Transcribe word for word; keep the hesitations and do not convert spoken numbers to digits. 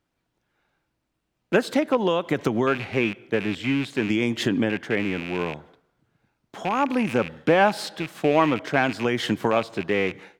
Let's take a look at the word hate that is used in the ancient Mediterranean world. Probably the best form of translation for us today